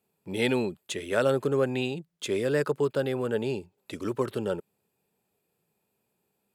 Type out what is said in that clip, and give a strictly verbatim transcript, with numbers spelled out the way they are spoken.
నేను చెయ్యాలనుకున్నవన్నీ చెయ్యలేకపోతానేమోనని దిగులు పడుతున్నాను.